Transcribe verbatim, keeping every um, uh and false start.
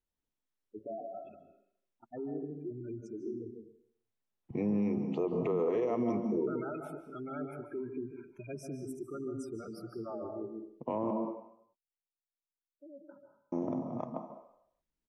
امم طب ايه يا عم انت؟ انا عارف انا عارف كده كده تحس ان استقلالية في نفسه كده على طول. اه آه،